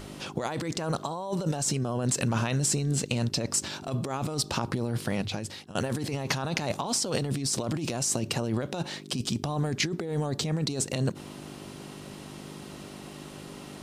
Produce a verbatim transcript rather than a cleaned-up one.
where I break down all the messy moments and behind-the-scenes antics of Bravo's popular franchise. On Everything Iconic, I also interview celebrity guests like Kelly Ripa, Keke Palmer, Drew Barrymore, Cameron Diaz, and